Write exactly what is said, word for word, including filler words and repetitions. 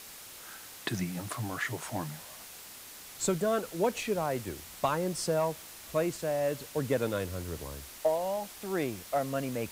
to the infomercial formula. So Don, what should I do? Buy and sell, place ads, or get a nine hundred line? All three are money makers.